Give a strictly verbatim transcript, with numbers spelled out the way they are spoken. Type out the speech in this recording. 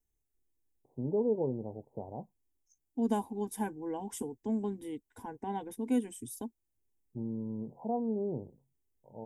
진격의 거인이라고 혹시 알아? 어, 나 그거 잘 몰라. 혹시 어떤 건지 간단하게 소개해 줄 수 있어? 음, 사람이